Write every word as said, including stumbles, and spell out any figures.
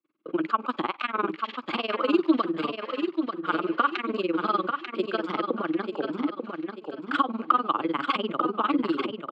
mình không có thể ăn, mình không có thể theo ý của mình được, theo ý của mình, hoặc là mình có ăn nhiều hơn, có ăn thì cơ thể của mình nó cũng của mình nó cũng không có gọi là thay đổi quá nhiều, thay đổi